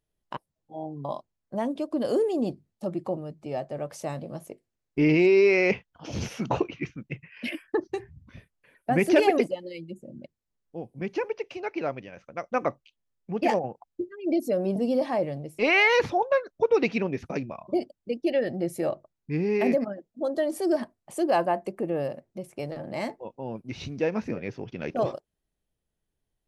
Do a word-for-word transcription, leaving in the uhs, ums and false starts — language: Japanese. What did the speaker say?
あの、南極の海に飛び込むっていうアトラクションありますよ。ええー、すごいですね。め罰ちゃめちゃ、ゲームじゃないんですよね。おめちゃめちゃ着なきゃダメじゃないですか。な、なんか、もいや、ちろないんですよ。水着で入るんですん、えよ。えー、そんなことできるんですか、今。で、できるんですよ。あ、でええも、本当にすぐ、すぐ上がってくるんですけどね。ー、うん、うんで死んじゃいますよね、そうしないと。そう、